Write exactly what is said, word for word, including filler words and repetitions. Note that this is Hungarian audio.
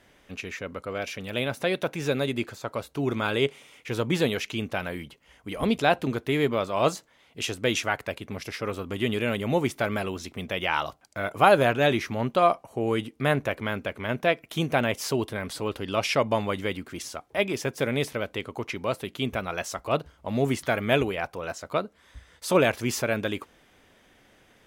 szerencsésebbek a verseny elején. Aztán jött a tizennegyedik szakasz Tourmalet, és ez a bizonyos Quintana ügy. Ugye amit láttunk a tévében az az, és ezt be is vágták itt most a sorozatban gyönyörűen, hogy a Movistar melózik, mint egy állat. Valverde el is mondta, hogy mentek, mentek, mentek, Quintana egy szót nem szólt, hogy lassabban vagy vegyük vissza. Egész egyszerűen észrevették a kocsiba azt, hogy Quintana leszakad, a Movistar melójától leszakad, Solert visszarendelik